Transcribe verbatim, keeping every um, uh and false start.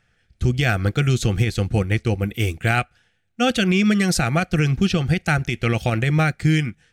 ทุกอย่างมันก็ดูสมเหตุสมผลในตัวมันเองครับนอกจากนี้มันยังสามารถตรึงผู้ชมให้ตามติดตัวละครได้มากขึ้น